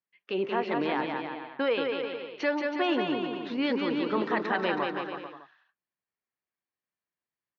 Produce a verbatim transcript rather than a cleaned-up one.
给他什么呀？对，真为你。注定注意，给我们看川妹妹。